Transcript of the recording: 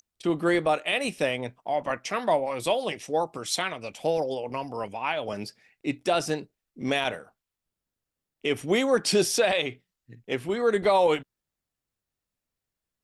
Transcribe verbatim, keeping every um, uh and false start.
to agree about anything. Oh, but Timbo is only four percent of the total number of Iowans. It doesn't matter. If we were to say, if we were to go